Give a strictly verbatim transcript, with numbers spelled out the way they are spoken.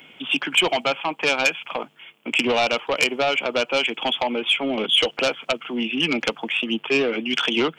pisciculture en bassin terrestre. Donc il y aura à la fois élevage, abattage et transformation euh, sur place à Plouisy, donc à proximité euh, du Trieux.